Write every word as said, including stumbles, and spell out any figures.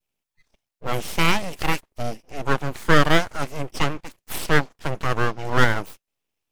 Mae lle i gredu ei fod yn chwarae ag injan bitsio yn gyrru'r wledd.